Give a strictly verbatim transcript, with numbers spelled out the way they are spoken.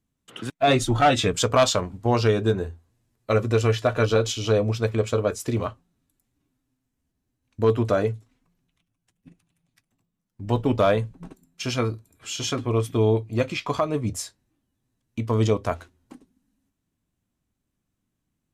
Ej, słuchajcie, przepraszam, Boże jedyny, ale wydarzyła się taka rzecz, że ja muszę na chwilę przerwać streama. Bo tutaj, bo tutaj przyszedł, przyszedł po prostu jakiś kochany widz i powiedział tak.